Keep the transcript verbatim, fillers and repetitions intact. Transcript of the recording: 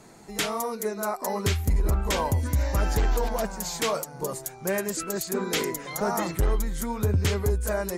Young and I only feed across. My chick don't watch the short bus, man, especially. Cause these girls be drooling every time they